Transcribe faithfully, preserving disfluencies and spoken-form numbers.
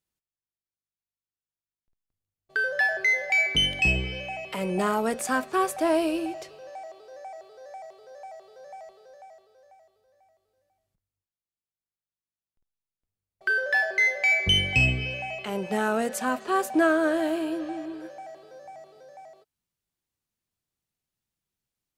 And now it's half past eight. And now it's half past nine.